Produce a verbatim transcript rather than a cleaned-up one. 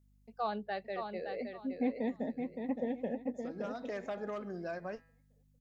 कौन था करते हुए। समझा ना, कैसा भी रोल मिल जाए भाई।